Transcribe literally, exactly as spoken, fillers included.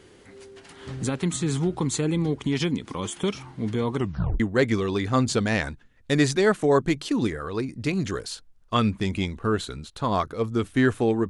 Zatim se zvukom selimo u književni prostor u Beogradu. He regularly hunts a man and is therefore peculiarly dangerous. Unthinking persons talk of the fearful